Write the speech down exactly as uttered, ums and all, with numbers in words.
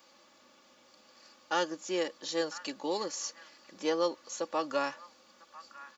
а где женский голос делал сапога